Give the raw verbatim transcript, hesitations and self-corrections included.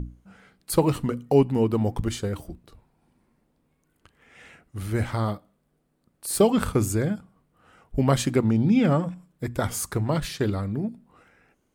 צורך מאוד מאוד עמוק בשייכות. והצורך הזה הוא מה שגם מניע את ההסכמה שלנו